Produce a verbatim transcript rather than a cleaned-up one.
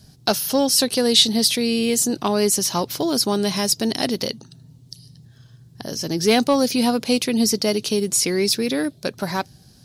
A full circulation history isn't always as helpful as one that has been edited. As an example, if you have a patron who's a dedicated series reader, but perhaps